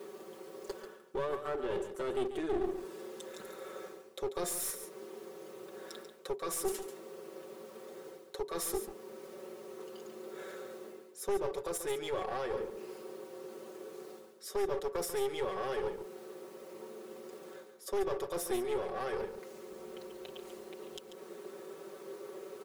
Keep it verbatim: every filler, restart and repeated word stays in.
one hundred thirty-two 溶かす溶かす溶かす。そういえば溶かす意味はああよ。そういえば溶かす意味はああよ。そういえば溶かす意味はああよ。